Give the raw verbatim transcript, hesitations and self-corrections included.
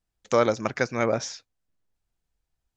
todas las marcas nuevas.